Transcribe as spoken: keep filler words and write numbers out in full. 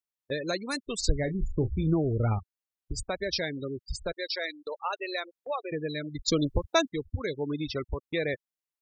Eh, la Juventus che hai visto finora ti sta piacendo, non ti sta piacendo, ha delle, può avere delle ambizioni importanti, oppure come dice il portiere